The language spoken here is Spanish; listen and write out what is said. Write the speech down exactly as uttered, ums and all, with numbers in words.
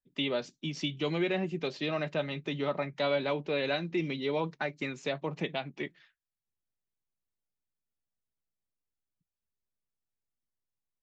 activas. Y si yo me viera en esa situación, honestamente, yo arrancaba el auto adelante y me llevo a quien sea por delante.